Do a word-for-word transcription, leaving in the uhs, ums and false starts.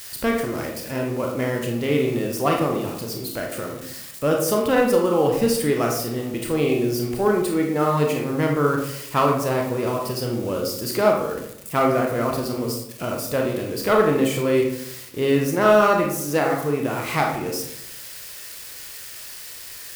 Spectrumite and what marriage and dating is like on the autism spectrum. But sometimes a little history lesson in between is important to acknowledge and remember how exactly autism was discovered. How exactly autism was uh, studied and discovered initially is not exactly the happiest